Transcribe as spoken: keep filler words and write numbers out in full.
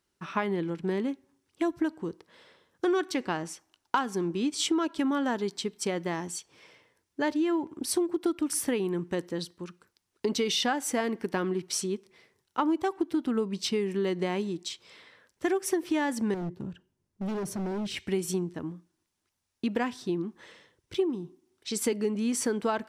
hainelor mele i-au plăcut. În orice caz, a zâmbit și m-a chemat la recepția de azi. Dar eu sunt cu totul străin în Petersburg. În cei șase ani cât am lipsit, am uitat cu totul obiceiurile de aici. Te rog să-mi fii azi mentor. Vino să mă uiți și prezintă-mă. Ibrahim primi și se gândi să întoarcă